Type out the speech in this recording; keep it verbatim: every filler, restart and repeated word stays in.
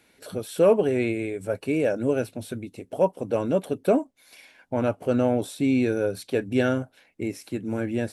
Être sobre et vaquer à nos responsabilités propres dans notre temps, en apprenant aussi, heu, ce qu'il y a de bien et ce qui est de moins bien